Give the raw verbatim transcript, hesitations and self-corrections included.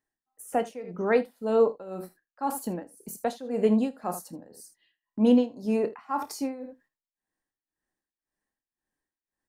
such a great flow of customers, especially the new customers, meaning you have to